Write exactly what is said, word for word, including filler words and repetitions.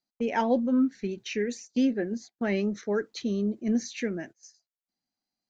The album features Stevens playing fourteen instruments.